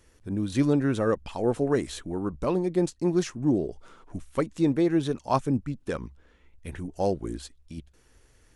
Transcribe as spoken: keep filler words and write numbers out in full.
The New Zealanders are a powerful race who are rebelling against English rule, who fight the invaders and often beat them, and who always eat